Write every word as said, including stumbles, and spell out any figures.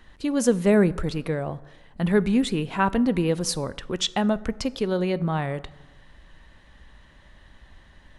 She was a very pretty girl, and her beauty happened to be of a sort which Emma particularly admired.